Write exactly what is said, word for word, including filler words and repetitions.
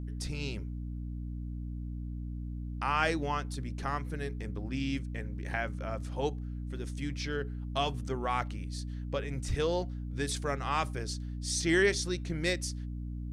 team. I want to be confident and believe and have, have hope for the future of the Rockies. But until this front office seriously commits